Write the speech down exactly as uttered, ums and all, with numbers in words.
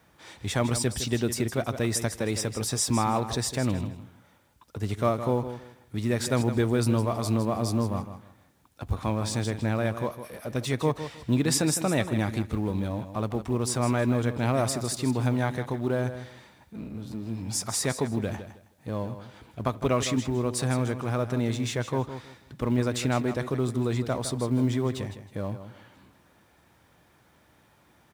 Když vám prostě přijde do církve ateista, který se prostě smál křesťanům. A teď jako, jako vidíte, jak se tam objevuje znova a znova a znova. A pak vám vlastně řekne, hele, jako, a teď jako nikdy se nestane jako nějaký průlom, jo, ale po půl roce vám najednou řekne, hele, asi to s tím Bohem nějak jako bude, asi jako bude, jo. A pak po dalším půl roce on řekl, hele, ten Ježíš jako pro mě začíná být jako dost důležitá osoba v mém životě, jo.